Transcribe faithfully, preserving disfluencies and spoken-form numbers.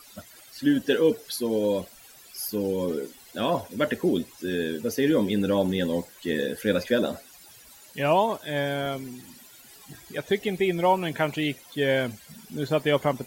sluter upp så, så ja, det vart det coolt. Eh, vad säger du om inramningen och eh, fredagskvällen? Ja, eh, jag tycker inte inramningen kanske gick... Eh, nu satte jag framför